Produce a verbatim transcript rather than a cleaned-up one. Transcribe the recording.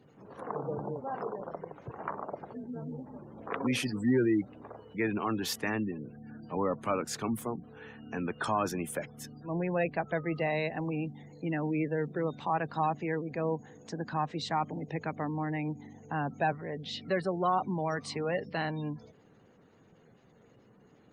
We should really get an understanding of where our products come from and the cause and effect. When we wake up every day and we, you know, we either brew a pot of coffee or we go to the coffee shop and we pick up our morning uh, beverage, there's a lot more to it than